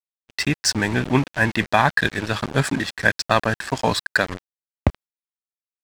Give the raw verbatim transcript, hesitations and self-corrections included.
Qualitätsmängel und ein Debakel in Sachen Öffentlichkeitsarbeit vorausgegangen.